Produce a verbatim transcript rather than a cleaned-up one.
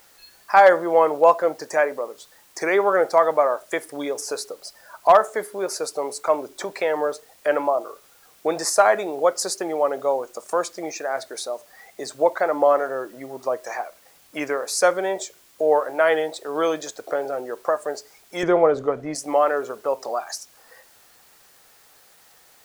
Hi everyone, welcome to Taddy Brothers. Today we're going to talk about our fifth wheel systems. Our fifth wheel systems come with two cameras and a monitor. When deciding what system you want to go with, the first thing you should ask yourself is what kind of monitor you would like to have. Either a seven inch or a nine inch, it really just depends on your preference. Either one is good. These monitors are built to last.